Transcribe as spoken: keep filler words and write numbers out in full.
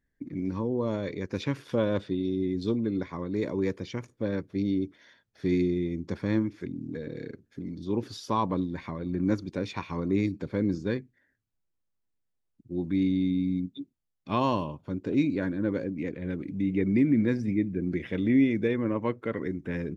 إن هو يتشفّى في ذُل اللي حواليه أو يتشفّى في في أنت فاهم، في ال في الظروف الصعبة اللي حوا اللي الناس بتعيشها حواليه، أنت فاهم إزاي؟ وبي آه، فأنت إيه يعني أنا ب يعني أنا ب بيجنّني الناس دي جدًا، بيخلّيني دايمًا أفكّر أنت